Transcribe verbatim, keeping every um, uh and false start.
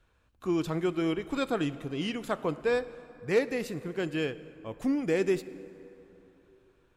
그 장교들이 쿠데타를 일으켰던 이이육 사건 때 내 대신, 그러니까 이제 국내 대신